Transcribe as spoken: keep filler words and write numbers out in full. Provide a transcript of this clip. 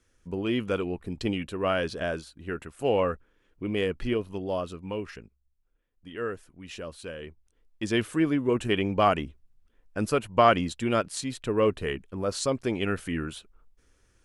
believe that it will continue to rise as heretofore, we may appeal to the laws of motion. The earth, we shall say, is a freely rotating body, and such bodies do not cease to rotate unless something interferes